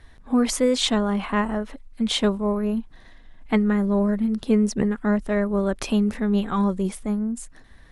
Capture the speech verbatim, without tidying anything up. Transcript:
Horses shall I have, and chivalry, and my lord and kinsman Arthur will obtain for me all these things.